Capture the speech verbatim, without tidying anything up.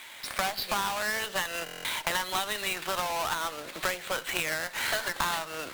fresh flowers, and, and I'm loving these little um, bracelets here. Um,